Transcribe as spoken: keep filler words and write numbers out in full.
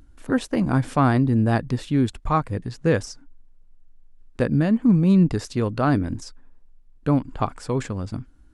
First thing I find in that disused pocket is this, that men who mean to steal diamonds don't talk socialism.